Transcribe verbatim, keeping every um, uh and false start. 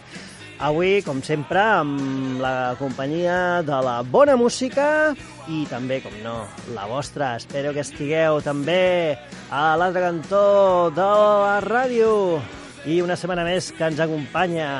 Avui, com sempre, amb la companyia de la bona música i també, com no, la vostra. Espero que estigueu també a l'altre cantó de la ràdio i una setmana més que ens acompanya